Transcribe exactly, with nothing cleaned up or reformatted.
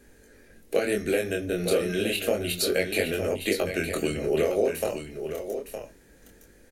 Bei dem blendenden Sonnenlicht war nicht zu erkennen, ob die Ampel grün oder rot war.